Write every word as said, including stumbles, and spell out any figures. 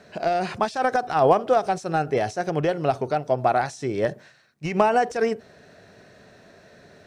uh, masyarakat awam tuh akan senantiasa kemudian melakukan komparasi ya. Gimana cerita